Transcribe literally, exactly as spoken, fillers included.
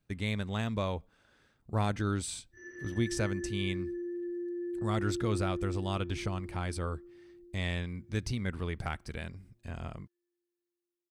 the game in Lambeau. Rodgers, it was week seventeen. Rodgers goes out. There's a lot of DeShone Kizer, and the team had really packed it in. Um,